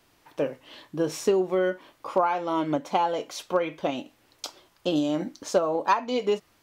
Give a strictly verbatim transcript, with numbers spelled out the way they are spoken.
the silver Krylon metallic spray paint. And so I did this